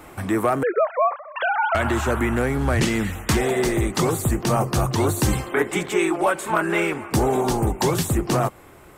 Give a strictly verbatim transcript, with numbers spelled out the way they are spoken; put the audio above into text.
And they va me, and they shall be knowing my name. Yeah, go see Papa, go see. But D J, what's my name? Oh, go see Papa.